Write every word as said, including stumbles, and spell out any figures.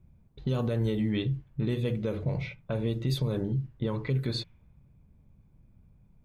Pierre-Daniel Huet, l'évêque d'Avranches, avait été son ami, et en quelque sorte